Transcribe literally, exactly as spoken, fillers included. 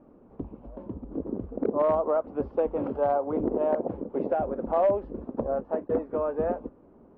Alright, we're up to the second uh, wind tower. We start with the poles, uh, take these guys out.